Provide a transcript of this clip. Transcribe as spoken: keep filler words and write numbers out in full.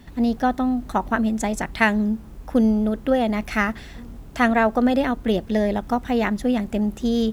อันนี้ก็ต้องขอความเห็นใจจากทางคุณนุชด้วยนะคะทางเราก็ไม่ได้เอาเปรียบเลยแล้วก็พยายามช่วยอย่างเต็มที่